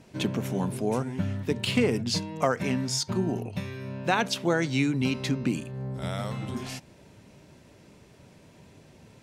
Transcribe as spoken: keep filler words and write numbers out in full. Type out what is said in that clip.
to perform for. The kids are in school. That's where you need to be.